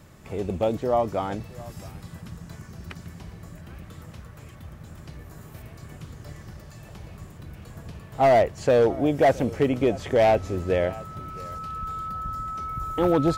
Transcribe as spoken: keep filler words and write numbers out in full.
Okay, the bugs are all gone. All right, so we've got some pretty good scratches there. And we'll just